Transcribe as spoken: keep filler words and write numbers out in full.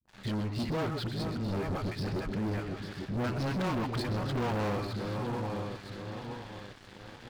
effectivement, excusez-moi, on n'avait pas fait ça depuis il y a un an, donc c'est un soir...